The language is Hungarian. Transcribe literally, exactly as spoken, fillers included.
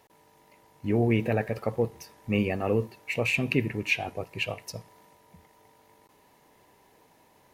Jó ételeket kapott, mélyen aludt, s lassan kivirult sápadt kis arca.